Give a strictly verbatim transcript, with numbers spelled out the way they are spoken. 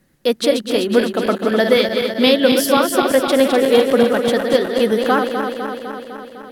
எச்சரிக்கை விடுக்கப்பட்டுள்ளது. மேலும் சுவாச பிரச்சனைகள் ஏற்படும் பட்சத்தில் இது காட்டும்